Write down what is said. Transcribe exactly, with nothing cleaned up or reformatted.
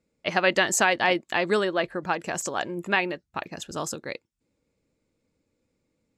have I done? So I, I, I really like her podcast a lot. And the Magnet podcast was also great.